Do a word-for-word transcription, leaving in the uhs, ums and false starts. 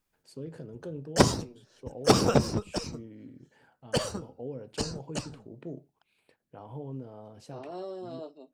所以可能更多的就是说偶尔会去啊、呃，偶尔周末会去徒步，然后呢，像跑步